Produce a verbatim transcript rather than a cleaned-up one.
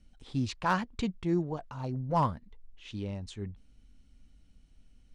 "He's got to do what I want," she answered.